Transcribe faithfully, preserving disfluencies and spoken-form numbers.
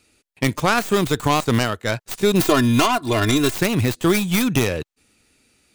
In classrooms across America, students are not learning the same history you did.